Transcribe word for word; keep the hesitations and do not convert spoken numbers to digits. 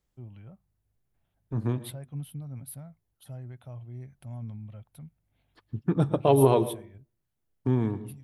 oluyor. Hı hı. Çay konusunda da mesela çay ve kahveyi tamamen bıraktım. Allah Kestim Allah. çayı. Hmm.